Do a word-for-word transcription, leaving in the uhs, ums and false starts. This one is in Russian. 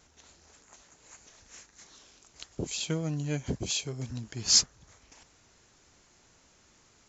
все не все небес.